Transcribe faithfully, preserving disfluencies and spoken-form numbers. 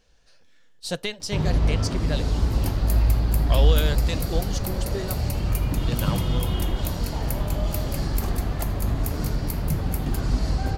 Så den tænker jeg, den skal vi da lave. Og øh, den unge skuespiller, det er navnet.